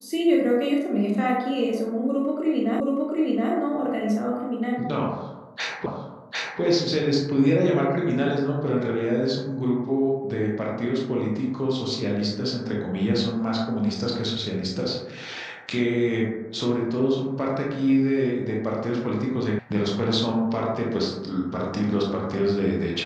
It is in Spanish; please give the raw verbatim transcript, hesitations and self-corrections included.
Sí, yo creo que ellos también están aquí, eh, son un grupo criminal, grupo criminal, ¿no? Organizado criminal. No, pues se les pudiera llamar criminales, ¿no? Pero en realidad es un grupo de partidos políticos socialistas, entre comillas, son más comunistas que socialistas, que sobre todo son parte aquí de, de partidos políticos, de, de los cuales son parte, pues, el parti- los partidos de, de